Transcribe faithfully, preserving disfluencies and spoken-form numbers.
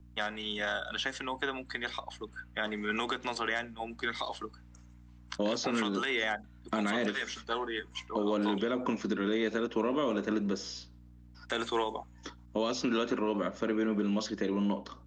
يعني انا شايف ان هو كده ممكن يلحق افريقيا، يعني من وجهة نظري يعني ان هو ممكن يلحق افريقيا. هو اصلا الكونفدرالية يعني انا عارف مش الدوري مش الدوري هو اللي بيلعب كونفدرالية ثالث ورابع ولا ثالث بس؟ ثالث ورابع. هو اصلا دلوقتي الرابع، فرق بينه وبين المصري تقريبا نقطة.